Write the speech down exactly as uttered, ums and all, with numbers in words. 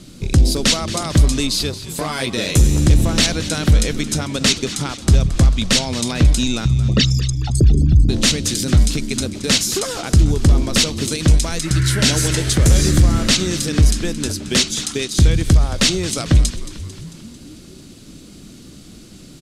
So bye-bye, Felicia, Friday. If I had a dime for every time a nigga popped up, I'd be ballin' like Elon. The trenches and I'm kicking up dust. I do it by myself cause ain't nobody to trust. No one to trust. thirty-five years in this business, bitch. Bitch, thirty-five years I've been